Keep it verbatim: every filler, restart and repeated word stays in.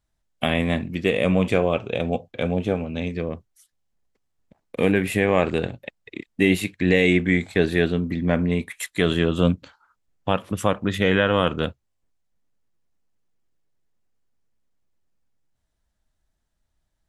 Aynen. Bir de Emoca vardı. Emo, Emoca mı neydi o? Öyle bir şey vardı. Değişik L'yi büyük yazıyordun. Bilmem neyi küçük yazıyordun. Farklı farklı şeyler vardı.